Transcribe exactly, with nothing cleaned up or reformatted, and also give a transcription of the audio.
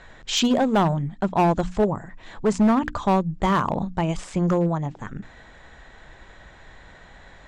She alone, of all the four, was not called thou by a single one of them.